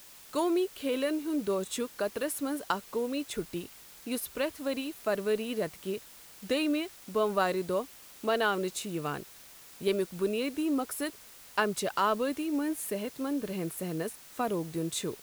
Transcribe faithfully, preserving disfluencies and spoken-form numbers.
قومی کھیلن ہُنٛد دۄہ چھُ قطرس منٛز اکھ قومی چھُٹی یُس پرٛٮ۪تھ ؤرۍ فروری رٮ۪تہٕ کہِ دوٚیمہِ بوموارِ دۄہ مناونہٕ چھُ یِوان، ییٚمیُک بُنیٲدی مقصد امِچہِ آبٲدی منٛز صحت مند رہن سہنَس فروغ دِیُن چھُ۔